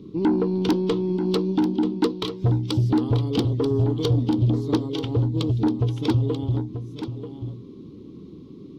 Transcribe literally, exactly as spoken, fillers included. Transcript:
Sala, Sala, Sala.